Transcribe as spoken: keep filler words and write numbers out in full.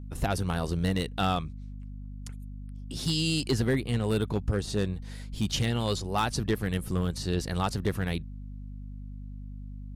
a thousand miles a minute. Um, he is a very analytical person. He channels lots of different influences and lots of different ideas